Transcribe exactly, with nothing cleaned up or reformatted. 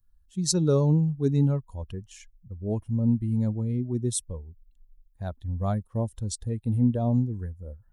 She's alone within her cottage, the waterman being away with his boat. Captain Rycroft has taken him down the river.